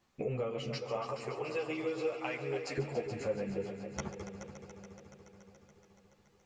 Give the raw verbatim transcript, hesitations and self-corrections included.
ungarischen Sprache für unseriöse, eigennützige Gruppen verwendet.